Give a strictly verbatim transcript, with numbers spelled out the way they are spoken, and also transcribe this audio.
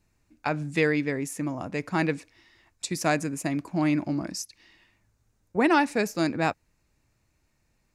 are very, very similar. They're kind of two sides of the same coin almost. When I first learned about